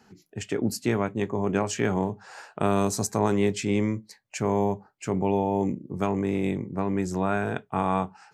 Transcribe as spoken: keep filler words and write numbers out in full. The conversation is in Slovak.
ešte uctievať niekoho ďalšieho sa stala niečím, čo, čo bolo veľmi, veľmi zlé a